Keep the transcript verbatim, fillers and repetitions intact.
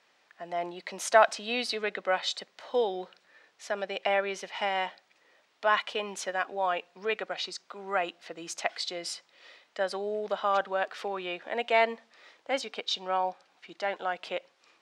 And then you can start to use your rigger brush to pull some of the areas of hair back into that white. Rigger brush is great for these textures. Does all the hard work for you. And again, there's your kitchen roll. If you don't like it,